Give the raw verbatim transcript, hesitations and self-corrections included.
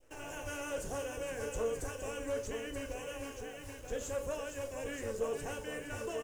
تو تبرکی میبرم که شفای مریضات همین